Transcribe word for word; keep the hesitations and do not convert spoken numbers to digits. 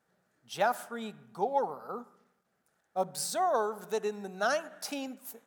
Jeffrey Gorer, observed that in the nineteenth